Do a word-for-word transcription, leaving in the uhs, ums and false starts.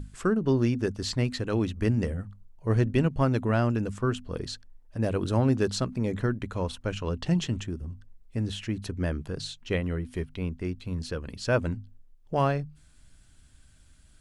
Ferda believed that the snakes had always been there, or had been upon the ground in the first place, and that it was only that something occurred to call special attention to them in the streets of Memphis, January fifteenth, eighteen seventy-seven. Why?